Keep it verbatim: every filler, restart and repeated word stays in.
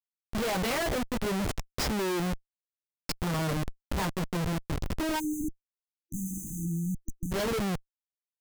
yeah, they're introduced to um, Catholicism. They didn't